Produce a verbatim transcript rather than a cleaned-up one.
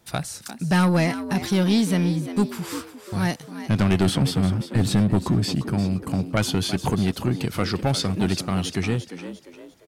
fassent. Ben ouais, a priori, ils aiment beaucoup. Ouais. Ouais. Dans les deux sens, hein. Elles aiment beaucoup aussi quand, quand on passe ces premiers trucs. Enfin, je pense, hein, de l'expérience que j'ai.